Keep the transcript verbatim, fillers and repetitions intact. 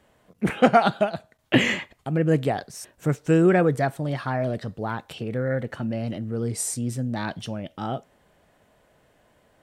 I'm gonna be like, yes. For food, I would definitely hire like a black caterer to come in and really season that joint up.